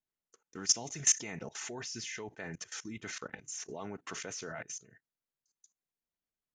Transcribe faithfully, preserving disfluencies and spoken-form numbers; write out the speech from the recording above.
The resulting scandal forces Chopin to flee to France, along with Professor Eisner.